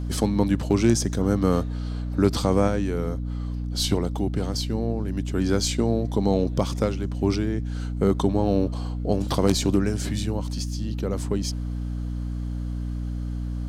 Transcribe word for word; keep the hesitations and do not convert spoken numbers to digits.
Les fondements du projet, c'est quand même euh, le travail euh, sur la coopération, les mutualisations, comment on partage les projets, euh, comment on, on travaille sur de l'infusion artistique à la fois ici.